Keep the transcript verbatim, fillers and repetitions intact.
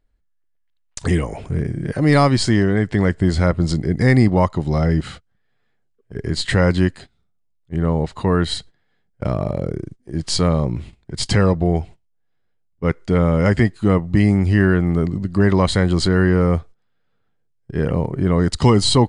you know, I mean, obviously, if anything like this happens in, in any walk of life, it's tragic. You know, of course, uh, it's um, it's terrible. But uh, I think uh, being here in the, the greater Los Angeles area, you know, you know, it's close, it's so